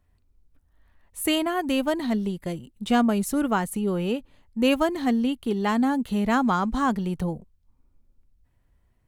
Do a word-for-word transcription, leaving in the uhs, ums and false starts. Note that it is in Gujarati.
સેના દેવનહલ્લી ગઈ, જ્યાં મૈસૂરવાસીઓએ દેવનહલ્લી કિલ્લાના ઘેરામાં ભાગ લીધો.